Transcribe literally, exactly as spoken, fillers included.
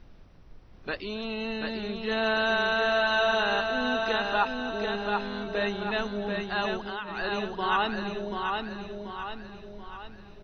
فإن جاءوك فاحكم بينهم أو أعرض عنهم